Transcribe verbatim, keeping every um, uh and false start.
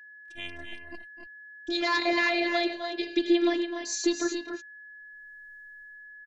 Yeah, I like, like, it became like, like super, super.